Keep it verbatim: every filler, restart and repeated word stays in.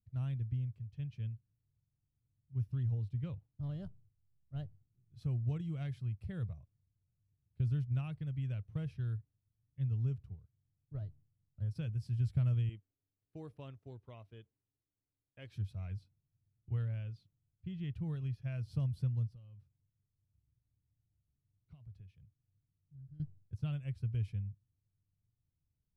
nine to be in contention with three holes to go. Oh, yeah. Right. So what do you actually care about? Because there's not going to be that pressure in the Live Tour. Right. Like I said, this is just kind of a for fun, for profit exercise, whereas P G A Tour at least has some semblance of competition. Mm-hmm. It's not an exhibition.